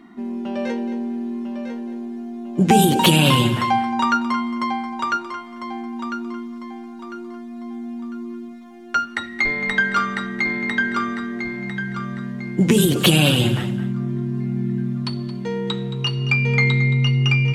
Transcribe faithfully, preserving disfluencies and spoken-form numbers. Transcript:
B-Game. B-Game.